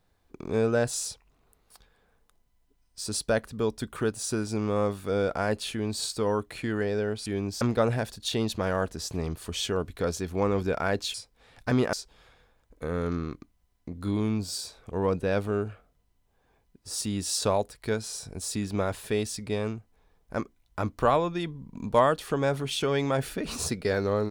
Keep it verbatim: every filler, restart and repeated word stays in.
uh, less susceptible to criticism of uh, iTunes store curators. I'm gonna have to change my artist name for sure, because if one of the iTunes, I mean, um, goons or whatever sees Salticus and sees my face again, I'm I'm probably barred from ever showing my face again on